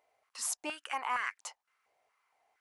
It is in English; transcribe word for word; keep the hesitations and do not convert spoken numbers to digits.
To speak and act.